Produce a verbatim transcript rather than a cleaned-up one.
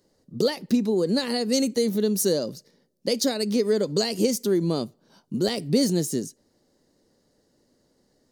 Black people would not have anything for themselves. They try to get rid of Black History Month, black businesses.